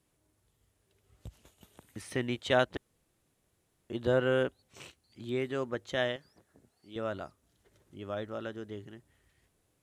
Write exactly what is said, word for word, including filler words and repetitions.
इससे नीचे आते, इधर ये जो बच्चा है, ये वाला, ये वाइट वाला जो देख रहे हैं,